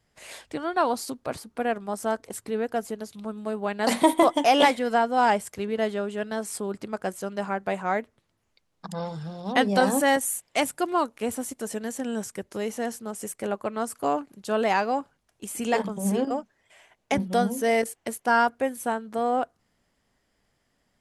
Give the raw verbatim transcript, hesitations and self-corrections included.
Tiene una voz súper, súper hermosa, escribe canciones muy, muy buenas. Justo él ha ayudado a escribir a Joe Jonas su última canción de Heart by Heart. Ajá, ya. Entonces, es como que esas situaciones en las que tú dices, no, si es que lo conozco, yo le hago y sí la Ujú, consigo. ujú. Entonces, estaba pensando